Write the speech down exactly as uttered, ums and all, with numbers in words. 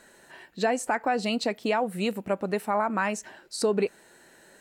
já está com a gente aqui ao vivo para poder falar mais sobre